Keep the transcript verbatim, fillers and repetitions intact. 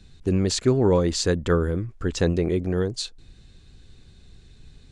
"Then Miss Gilroy," said Durham, pretending ignorance.